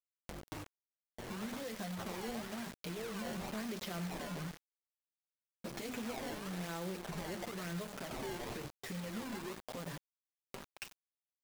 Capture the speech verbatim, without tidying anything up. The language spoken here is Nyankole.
Nimureeka nkaweena iyo oine ekipande kya mutare oteekeho fone yaawe ohare kubanza okateeke twine bingi by'okukora